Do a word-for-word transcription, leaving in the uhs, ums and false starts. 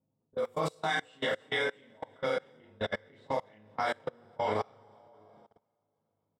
The first time she appeared in occurred in the episode entitled Hola.